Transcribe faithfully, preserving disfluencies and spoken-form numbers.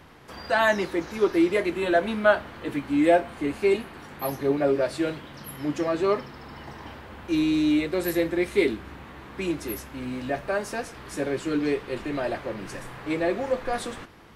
tan efectivo, te diría que tiene la misma efectividad que el gel, aunque una duración mucho mayor. Y entonces entre gel, pinches y las tanzas se resuelve el tema de las cornisas. En algunos casos